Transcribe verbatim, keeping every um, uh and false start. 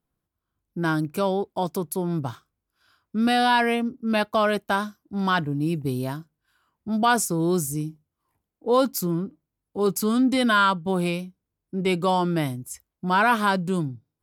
na nke ọtụtụ mba, mmegharị mmekọrịta mmadụ na ibe ya, mgbasa ozi, otu otu ndị na-abụghị ndị gọọmentị, mara ha dum.